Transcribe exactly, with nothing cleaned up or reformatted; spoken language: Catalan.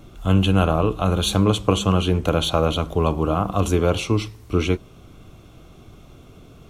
En general, adrecem les persones interessades a col·laborar als diversos projectes